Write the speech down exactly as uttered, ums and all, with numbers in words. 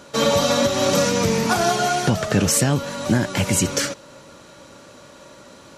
Pop Carousel na Exit.